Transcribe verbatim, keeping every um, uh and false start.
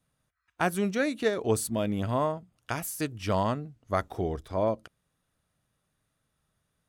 از اونجایی که عثمانی‌ها قصد جان و کردها